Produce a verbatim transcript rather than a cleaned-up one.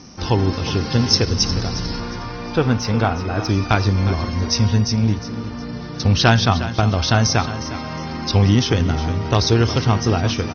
透露的是真切的情感。这份情感来自于白先勇老人的亲身经历，从山上搬到山下，从饮水难到随着河上自来水